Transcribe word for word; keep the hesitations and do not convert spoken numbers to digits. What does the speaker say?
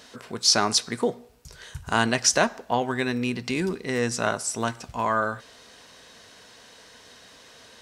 which sounds pretty cool. Uh, next step, all we're going to need to do is uh, select our